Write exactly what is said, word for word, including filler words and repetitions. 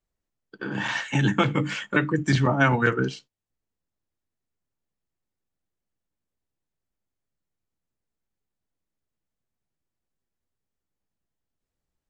انا ما كنتش معاهم يا باشا.